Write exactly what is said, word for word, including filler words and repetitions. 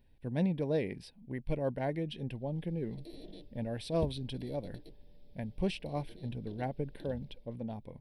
For many delays, we put our baggage into one canoe, and ourselves into the other, and pushed off into the rapid current of the Napo.